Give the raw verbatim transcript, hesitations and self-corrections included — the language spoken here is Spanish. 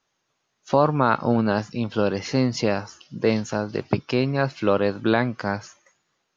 Forma unas inflorescencias densas de pequeñas flores blancas.